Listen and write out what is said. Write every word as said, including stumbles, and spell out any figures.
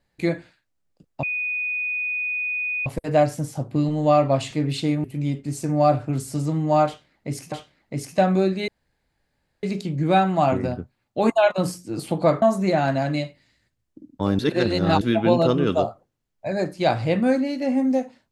Çünkü affedersin sapığı mı var, başka bir şey mi, kötü niyetlisi mi var, hırsızı mı var? Eskiden, eskiden böyle değildi ki, güven Değildi. vardı. Oynardın s- sokakmazdı yani hani Aynı şekilde, dedelerine, yani herkes birbirini tanıyordu. babalarınla. Evet ya, hem öyleydi hem de